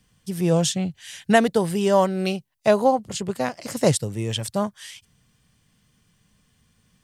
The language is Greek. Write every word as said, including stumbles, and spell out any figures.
έχει βιώσει, να μην το βιώνει. Εγώ προσωπικά εχθές το βίωσα αυτό.